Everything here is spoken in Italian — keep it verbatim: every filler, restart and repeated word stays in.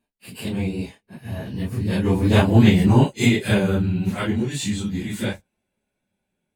che noi eh, ne voglia- lo vogliamo o meno, e ehm, abbiamo deciso di riflettere